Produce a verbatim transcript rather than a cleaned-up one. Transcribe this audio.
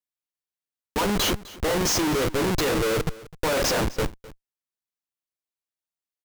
One can see the wind, for example.